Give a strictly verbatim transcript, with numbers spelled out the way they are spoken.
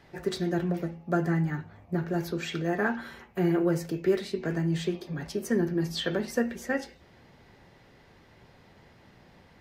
Praktyczne darmowe badania na placu Schillera, U S G piersi, badanie szyjki macicy, natomiast trzeba się zapisać.